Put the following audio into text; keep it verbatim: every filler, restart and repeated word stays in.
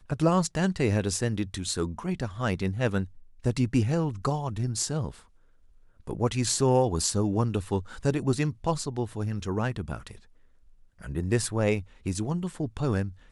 At last Dante had ascended to so great a height in heaven that he beheld God himself. But what he saw was so wonderful that it was impossible for him to write about it. And in this way his wonderful poem